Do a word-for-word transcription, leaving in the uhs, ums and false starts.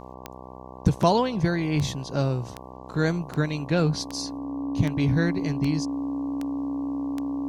The following variations of Grim Grinning Ghosts can be heard in these